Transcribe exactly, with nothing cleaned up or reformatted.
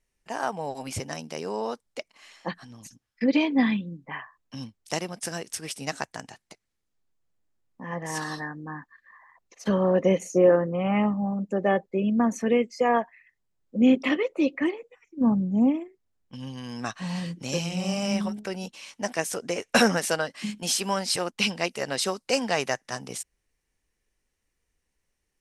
らもうお店ないんだよって。あ、あの、作れないんだ。うん、誰も継ぐ、継ぐ人いなかったんだって。あらあら、まあ、そうですよね。本当だって今それじゃ、ね、食べていかれないもんね。うん、まあ本当ねえ、本ね。当になんかそで、その西門商店街ってあの商店街だったんです